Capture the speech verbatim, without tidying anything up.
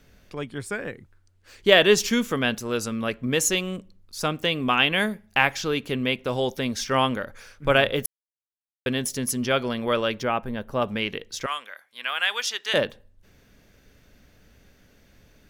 like you're saying. Yeah, it is true for mentalism. Like missing something minor actually can make the whole thing stronger. But I, it's an instance in juggling where like dropping a club made it stronger, you know, and I wish it did.